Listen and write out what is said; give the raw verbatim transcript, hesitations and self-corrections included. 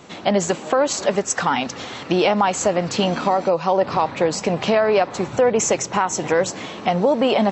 and is the first of its kind. The M I seventeen cargo helicopters can carry up to thirty-six passengers and will be an